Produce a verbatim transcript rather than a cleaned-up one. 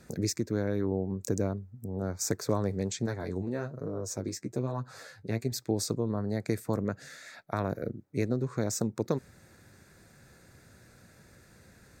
vyskytuje aj u, teda v sexuálnych menšinách, aj u mňa sa vyskytovala nejakým spôsobom a v nejakej forme. Ale jednoducho ja som potom